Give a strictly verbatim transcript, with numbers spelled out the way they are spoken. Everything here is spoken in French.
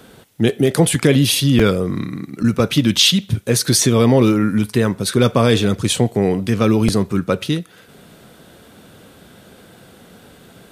Mais, mais quand tu qualifies euh, le papier de cheap, est-ce que c'est vraiment le, le terme? Parce que là, pareil, j'ai l'impression qu'on dévalorise un peu le papier.